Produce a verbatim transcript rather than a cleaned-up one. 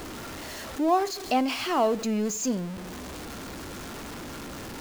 What and how do you sing?